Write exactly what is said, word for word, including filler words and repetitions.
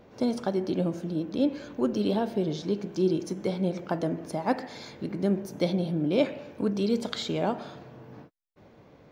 ثاني تقادي ديريهم في اليدين وديريها في رجليك، ديري تدهني القدم تاعك القدم تدهنيه مليح وديري تقشيره